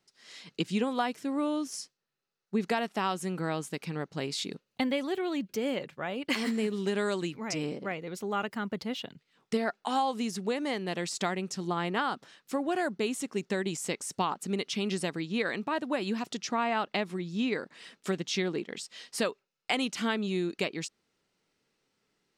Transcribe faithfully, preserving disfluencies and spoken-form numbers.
If you don't like the rules, we've got a thousand girls that can replace you. And they literally did, right? And they literally right, did. Right. There was a lot of competition. There are all these women that are starting to line up for what are basically thirty-six spots. I mean, it changes every year. And by the way, you have to try out every year for the cheerleaders. So anytime you get your